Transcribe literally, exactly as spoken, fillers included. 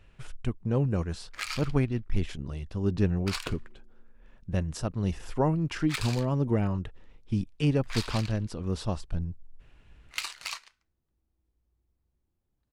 took no notice, but waited patiently till the dinner was cooked. Then suddenly throwing Tree Comber on the ground, he ate up the contents of the saucepan.